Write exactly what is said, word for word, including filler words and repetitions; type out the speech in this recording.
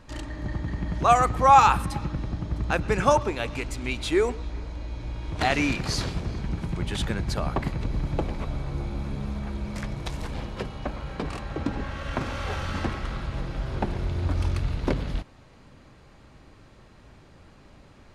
Lara Croft! I've been hoping I'd get to meet you. At ease. We're just gonna talk.